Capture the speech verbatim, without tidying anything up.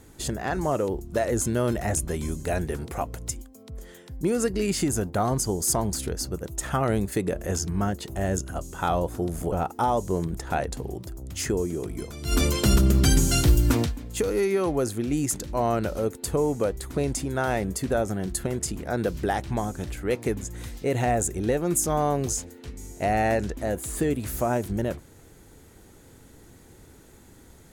and model that is known as the Ugandan Property. Musically, she's a dancehall songstress with a towering figure as much as a powerful voice. Her album titled Choyoyo. Choyoyo was released on October twenty-ninth, two thousand twenty under Black Market Records. It has eleven songs and a thirty-five minute